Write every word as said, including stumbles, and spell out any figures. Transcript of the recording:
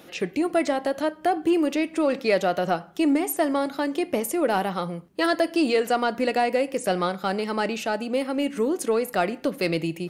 छुट्टियों पर जाता था तब भी मुझे ट्रोल किया जाता था कि मैं सलमान खान के पैसे उड़ा रहा हूँ। यहाँ तक कि ये इल्जामात भी लगाए गए कि सलमान खान ने हमारी शादी में हमें रोल्स रॉयस गाड़ी तोहफे में दी थी।